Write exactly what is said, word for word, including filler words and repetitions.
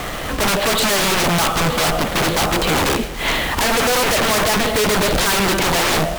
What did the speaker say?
but unfortunately it was not going to select it for this opportunity. I was a little bit more devastated this time because I had